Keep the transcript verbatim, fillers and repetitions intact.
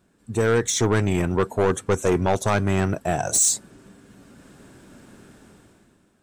Derek Sherinian records with a Multiman S.